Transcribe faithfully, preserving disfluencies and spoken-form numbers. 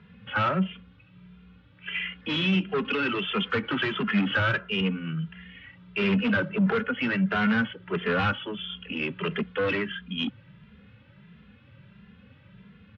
Y otro de los aspectos es utilizar en, en, en, en puertas y ventanas pues sedazos, eh, protectores y